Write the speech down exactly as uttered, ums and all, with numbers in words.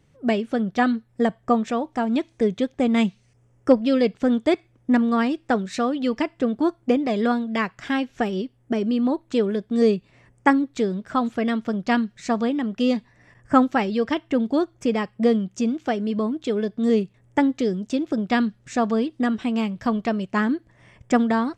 bảy phần trăm lập con số cao nhất từ trước tới nay. Cục Du lịch phân tích, năm ngoái tổng số du khách Trung Quốc đến Đài Loan đạt hai phẩy bảy mươi mốt triệu lượt người, tăng trưởng không phẩy năm phần trăm so với năm kia. Không phải du khách Trung Quốc thì đạt gần chín phẩy mười bốn triệu lượt người, tăng trưởng chín phần trăm so với năm hai không một tám. Trong đó,